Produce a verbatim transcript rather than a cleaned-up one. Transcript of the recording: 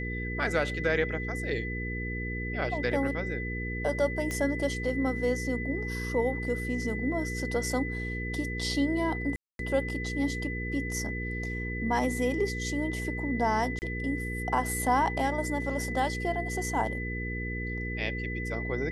Mas eu acho que daria pra fazer. Eu acho que daria então, pra fazer. Eu tô pensando que acho que teve uma vez em algum show que eu fiz, em alguma situação, que tinha um truck que tinha, acho que, pizza. Mas eles tinham dificuldade em assar elas na velocidade que era necessária. É, porque pizza é uma coisa